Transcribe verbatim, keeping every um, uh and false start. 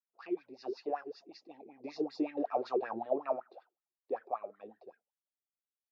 Ziel dieses Jahres ist er in diesem Sinne also der Monat der Parlamente.